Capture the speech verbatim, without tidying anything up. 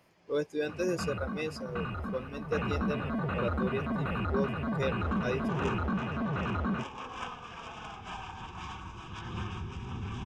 Los estudiantes de Serra Mesa usualmente atienden la preparatoria Stephen Wolf Kerr High School.